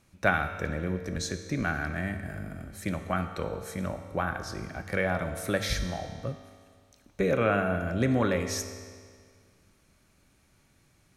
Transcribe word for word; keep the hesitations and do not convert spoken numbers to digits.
nelle ultime settimane, eh, fino, quanto, fino quasi a creare un flash mob per uh, le molestie